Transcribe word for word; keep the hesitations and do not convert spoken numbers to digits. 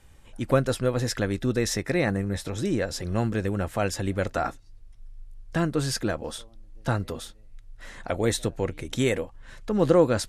Y cuántas nuevas esclavitudes se crean en nuestros días en nombre de una falsa libertad. Tantos esclavos, tantos. Hago esto porque quiero. Tomo drogas